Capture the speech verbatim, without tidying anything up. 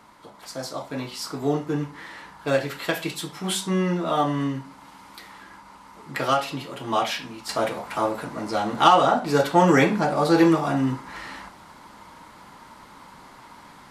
Das heißt, auch wenn ich es gewohnt bin, relativ kräftig zu pusten, ähm, gerate ich nicht automatisch in die zweite Oktave, könnte man sagen. Aber dieser Tone Ring hat außerdem noch einen